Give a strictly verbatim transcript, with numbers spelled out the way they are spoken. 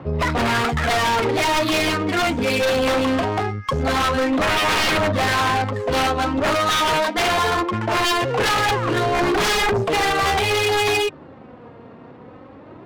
Поздравляем друзей с Новым годом, с Новым годом, отпразднуем скорей.